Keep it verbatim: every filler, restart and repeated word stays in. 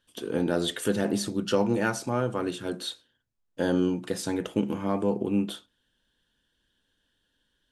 Äh, Also ich würde halt nicht so gut joggen erstmal, weil ich halt ähm, gestern getrunken habe und